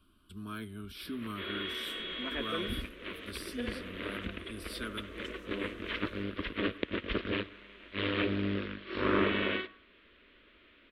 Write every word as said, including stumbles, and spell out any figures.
Michael Schumacher's twelfth of the season and his seventh.